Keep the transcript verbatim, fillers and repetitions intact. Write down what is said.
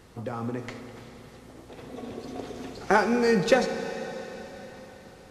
Dominic. Um, just...